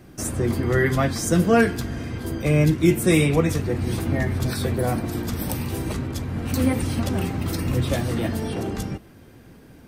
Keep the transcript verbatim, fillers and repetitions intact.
Thank you very much. Simpler. And it's a, what is it? Here, let's check it out. We have to show them. Let's try it again.